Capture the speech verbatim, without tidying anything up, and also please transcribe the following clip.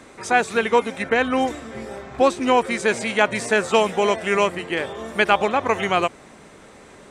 Ξάσει στο τελικό του κυπέλλου. Πώς νιώθεις εσύ για τη σεζόν που ολοκληρώθηκε με τα πολλά προβλήματα?